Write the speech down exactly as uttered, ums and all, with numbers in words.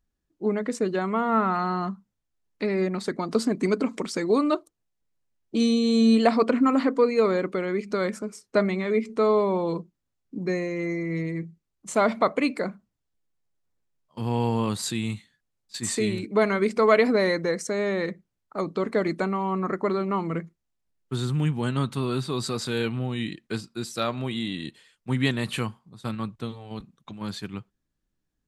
una que se llama eh, no sé cuántos centímetros por segundo. Y las otras no las he podido ver, pero he visto esas. También he visto de, ¿sabes? Paprika. Oh, sí, sí, sí. Sí, bueno, he visto varias de, de ese autor que ahorita no, no recuerdo el nombre. Pues es muy bueno todo eso, o sea, se ve muy, es- está muy, muy bien hecho, o sea, no tengo cómo decirlo.